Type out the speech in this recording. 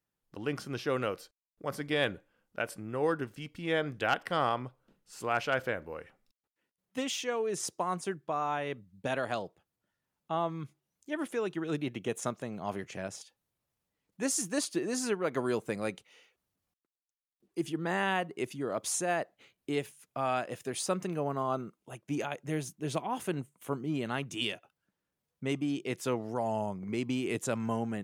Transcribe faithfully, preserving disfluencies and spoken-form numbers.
The link's in the show notes. Once again, that's nordvpn.com slash ifanboy. This show is sponsored by BetterHelp. Um, you ever feel like you really need to get something off your chest? This is this this is a, like a real thing. Like, if you're mad, if you're upset, if uh, if there's something going on, like the uh, there's there's often for me an idea. Maybe it's a wrong, maybe it's a moment